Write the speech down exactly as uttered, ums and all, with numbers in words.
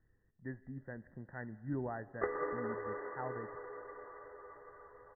this defense can kind of utilize that speed with how they